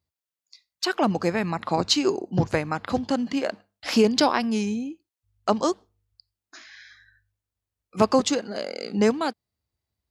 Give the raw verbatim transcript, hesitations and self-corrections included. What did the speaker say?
Chắc là một cái vẻ mặt khó chịu, một vẻ mặt không thân thiện, khiến cho anh ý ấm ức. Và câu chuyện nếu mà